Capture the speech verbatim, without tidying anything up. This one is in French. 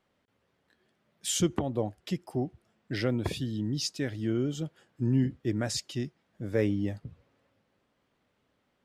Cependant Kekkō, jeune fille mystérieuse, nue et masquée, veille.